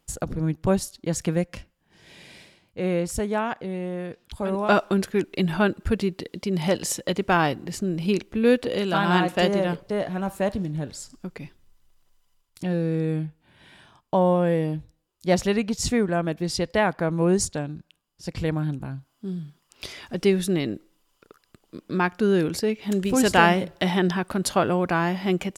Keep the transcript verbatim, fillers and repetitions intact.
og på mit bryst. Jeg skal væk. Øh, så jeg øh, prøver... Og undskyld, en hånd på dit, din hals, er det bare sådan helt blødt, eller nej, har han fat i dig? Det, han har fat i min hals. Okay. Øh, og øh, jeg er slet ikke i tvivl om, at hvis jeg der gør modstand, så klemmer han bare. Mm. Og det er jo sådan en magtudøvelse, ikke? Han viser dig, at han har kontrol over dig. Han kan